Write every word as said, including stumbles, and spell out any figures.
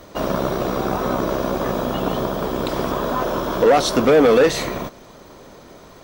Well, that's the burner lit.